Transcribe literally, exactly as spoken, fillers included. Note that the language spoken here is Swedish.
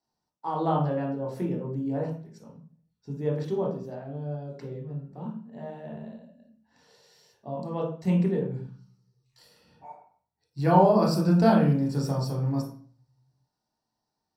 alla andra länder har fel och vi har rätt liksom. Så det jag förstår att det är så här, okej, okay, men va? Eh, ja, men vad tänker du? Ja, alltså det där är ju en intressant sak när man